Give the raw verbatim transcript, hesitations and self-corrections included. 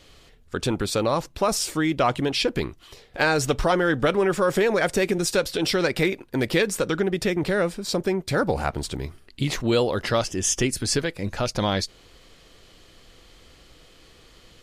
for ten percent off, plus free document shipping. As the primary breadwinner for our family, I've taken the steps to ensure that Kate and the kids, that they're going to be taken care of if something terrible happens to me. Each will or trust is state-specific and customized.